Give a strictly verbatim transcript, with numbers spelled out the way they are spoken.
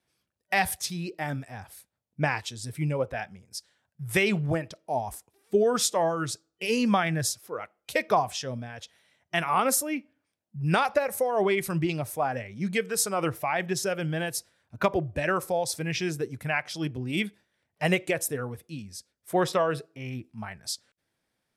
F T M F matches, if you know what that means. They went off. Four stars, A minus for a kickoff show match. And honestly, not that far away from being a flat A. You give this another five to seven minutes, a couple better false finishes that you can actually believe, and it gets there with ease. Four stars, A minus.